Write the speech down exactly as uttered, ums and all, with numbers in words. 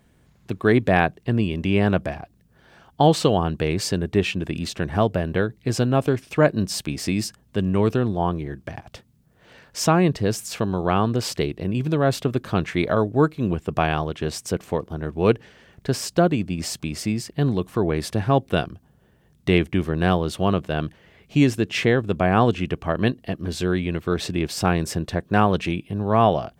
the gray bat and the Indiana bat. Also on base, in addition to the eastern hellbender, is another threatened species, the northern long-eared bat. Scientists from around the state and even the rest of the country are working with the biologists at Fort Leonard Wood to study these species and look for ways to help them. Dave Duvernell is one of them. He is the chair of the biology department at Missouri University of Science and Technology in Rolla.